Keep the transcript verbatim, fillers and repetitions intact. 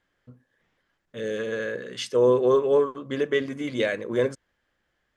Ee, işte o, o, o bile belli değil yani. Uyanık